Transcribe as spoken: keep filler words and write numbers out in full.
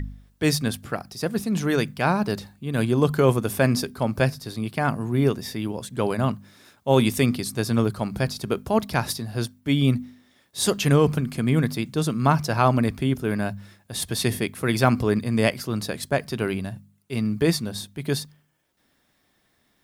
business practice, everything's really guarded. You know, you look over the fence at competitors and you can't really see what's going on. All you think is there's another competitor. But podcasting has been such an open community. It doesn't matter how many people are in a, a specific, for example, in, in the excellence expected arena in business, because